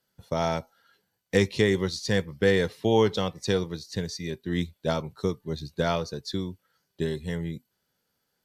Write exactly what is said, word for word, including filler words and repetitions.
five. A K versus Tampa Bay at four. Jonathan Taylor versus Tennessee at three. Dalvin Cook versus Dallas at two. Derrick Henry